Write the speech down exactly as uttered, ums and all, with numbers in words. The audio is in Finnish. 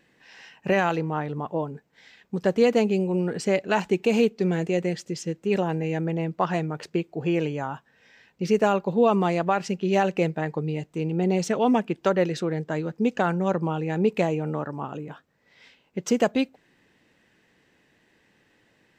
reaalimaailma on. Mutta tietenkin kun se lähti kehittymään tietysti se tilanne ja menee pahemmaksi pikkuhiljaa, niin sitä alkoi huomaa ja varsinkin jälkeenpäin kun miettii, niin menee se omakin todellisuuden taju, että mikä on normaalia ja mikä ei ole normaalia. Että sitä pikku